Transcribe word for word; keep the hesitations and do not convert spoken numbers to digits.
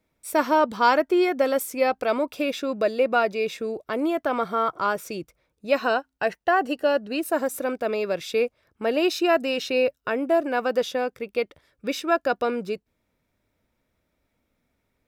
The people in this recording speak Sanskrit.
सः भारतीयदलस्य प्रमुखेषु बल्लेबाजेषु अन्यतमः आसीत्, यः अष्टाधिक द्विसहस्रं तमे वर्षे मलेशियादेशे अण्डर नवदश क्रिकेट् विश्वकपं जित्।